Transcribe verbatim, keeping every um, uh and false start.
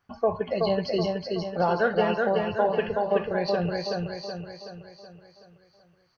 profit agencies rather than for profit corporations.